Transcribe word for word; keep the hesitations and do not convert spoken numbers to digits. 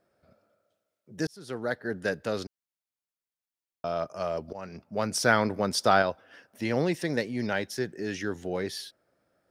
this is a record that doesn't uh, uh, one one sound, one style. The only thing that unites it is your voice.